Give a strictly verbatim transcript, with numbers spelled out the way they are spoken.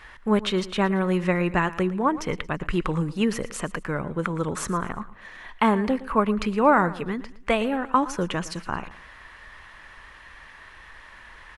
"Which is generally very badly wanted by the people who use it," said the girl with a little smile. "And, according to your argument, they are also justified."